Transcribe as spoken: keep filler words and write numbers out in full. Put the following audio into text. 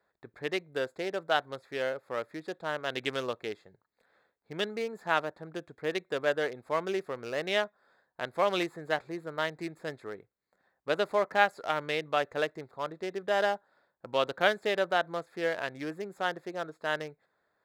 to predict the state of the atmosphere for a future time and a given location. Human beings have attempted to predict the weather informally for millennia and formally since at least the nineteenth century. Weather forecasts are made by collecting quantitative data about the current state of the atmosphere and using scientific understanding